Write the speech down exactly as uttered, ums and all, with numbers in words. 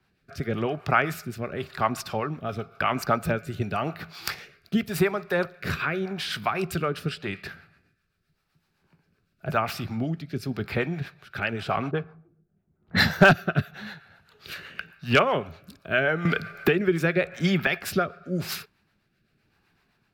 Lobpreis, das war echt ganz toll, also ganz, ganz herzlichen Dank. Gibt es jemanden, der kein Schweizerdeutsch versteht? Er darf sich mutig dazu bekennen, keine Schande. Ja, ähm, dann würde ich sagen, ich wechsle auf